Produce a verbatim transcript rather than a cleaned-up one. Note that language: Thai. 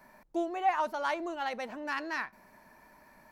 กูไม่ได้เอาสไลด์มึงอะไรไปทั้งนั้นน่ะ